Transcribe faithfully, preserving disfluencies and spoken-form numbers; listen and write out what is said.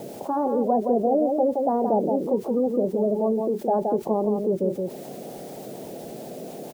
And it was the very first time that eco-cruises were going to start to come into this